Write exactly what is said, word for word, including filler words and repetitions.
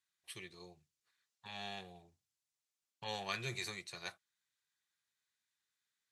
목소리도. 어. 어 완전 개성 있잖아요.